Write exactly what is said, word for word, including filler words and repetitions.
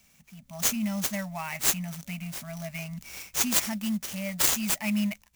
people. She knows their wives. She knows what they do for a living. She's hugging kids. She's, I mean,